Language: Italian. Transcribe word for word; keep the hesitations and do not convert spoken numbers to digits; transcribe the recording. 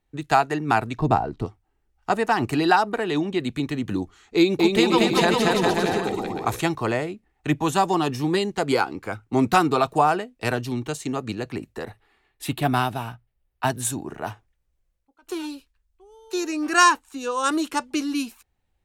profondità del mar di cobalto. Aveva anche le labbra e le unghie dipinte di blu e incuteva un certo... A fianco a lei riposava una giumenta bianca, montando la quale era giunta sino a Villa Glitter. Si chiamava Azzurra. Ti, ti ringrazio, amica bellissima.